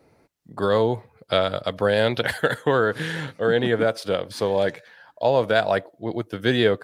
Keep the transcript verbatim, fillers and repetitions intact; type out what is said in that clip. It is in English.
grow uh, a brand or or any of that stuff. So like all of that, like w- with the video